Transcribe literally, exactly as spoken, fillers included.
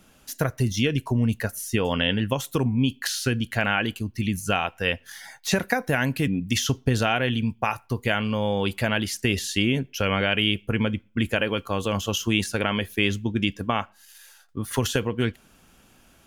strategia di comunicazione, nel vostro mix di canali che utilizzate, cercate anche di soppesare l'impatto che hanno i canali stessi? Cioè magari prima di pubblicare qualcosa, non so, su Instagram e Facebook dite ma forse è proprio il